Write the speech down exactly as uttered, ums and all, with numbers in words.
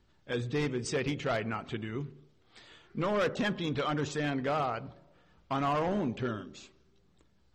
as David said he tried not to do, nor attempting to understand God on our own terms.